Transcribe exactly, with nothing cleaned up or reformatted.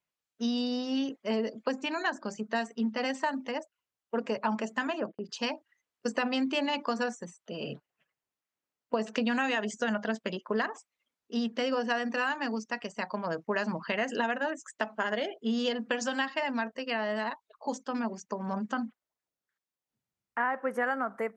Y, eh, pues tiene unas cositas interesantes, porque aunque está medio cliché, pues también tiene cosas, este, pues que yo no había visto en otras películas. Y te digo, o sea, de entrada me gusta que sea como de puras mujeres. La verdad es que está padre. Y el personaje de Marta Gareda justo me gustó un montón. Ay, pues ya la anoté